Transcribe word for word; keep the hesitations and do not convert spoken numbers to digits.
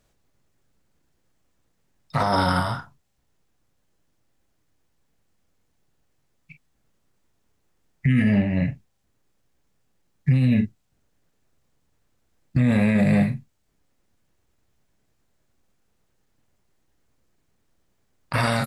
ああ、うん、うん、うん、うん。あ